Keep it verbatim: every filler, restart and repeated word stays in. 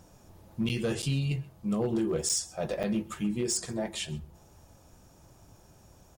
Neither he nor Lewis had any previous connection.